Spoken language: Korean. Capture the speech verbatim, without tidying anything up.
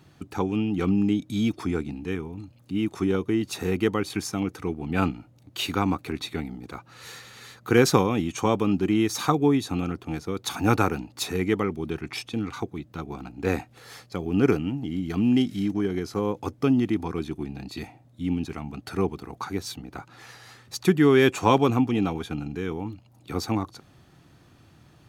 타운 염리 이 구역인데요. 이 구역의 재개발 실상을 들어보면 기가 막힐 지경입니다. 그래서 이 조합원들이 사고의 전환을 통해서 전혀 다른 재개발 모델을 추진을 하고 있다고 하는데, 자, 오늘은 이 염리 이 구역에서 어떤 일이 벌어지고 있는지 이 문제를 한번 들어보도록 하겠습니다. 스튜디오에 조합원 한 분이 나오셨는데요. 여성학자